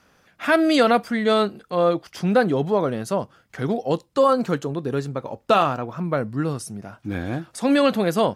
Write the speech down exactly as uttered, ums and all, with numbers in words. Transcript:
한미연합훈련 어, 중단 여부와 관련해서 결국 어떠한 결정도 내려진 바가 없다라고 한 발 물러섰습니다. 네. 성명을 통해서